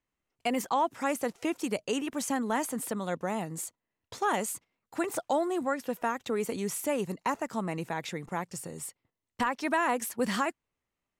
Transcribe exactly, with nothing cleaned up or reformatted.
And is all priced at fifty to eighty percent less than similar brands. Plus, Quince only works with factories that use safe and ethical manufacturing practices. Pack your bags with high